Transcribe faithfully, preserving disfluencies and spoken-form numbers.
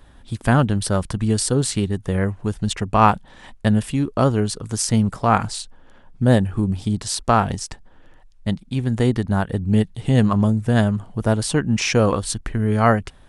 He found himself to be associated there with Mister Bott and a few others of the same class, men whom he despised, and even they did not admit him among them without a certain show of superiority.